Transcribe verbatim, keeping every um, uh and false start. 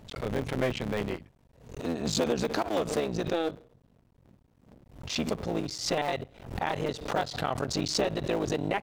of information they need. So there's a couple of things that the chief of police said at his press conference. He said that there was a